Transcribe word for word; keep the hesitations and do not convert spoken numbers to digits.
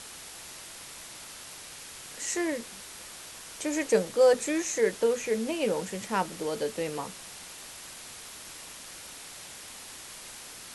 是，就是整个知识都是内容是差不多的，对吗？